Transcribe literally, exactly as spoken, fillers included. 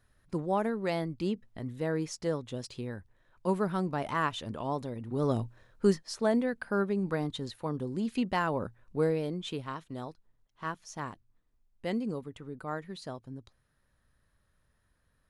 The water ran deep and very still just here, overhung by ash and alder and willow, whose slender curving branches formed a leafy bower wherein she half knelt, half sat, bending over to regard herself in the